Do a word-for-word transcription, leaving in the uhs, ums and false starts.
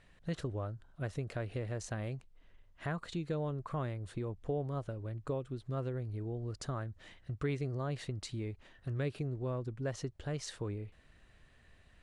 "Little one," I think I hear her saying, "how could you go on crying for your poor mother when God was mothering you all the time and breathing life into you and making the world a blessed place for you?"